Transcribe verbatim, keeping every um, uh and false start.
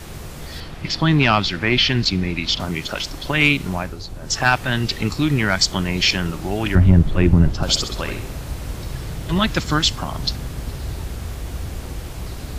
Explain the observations you made each time you touched the plate and why those events happened, including your explanation the role your hand played when it touched the plate. And like the first prompt,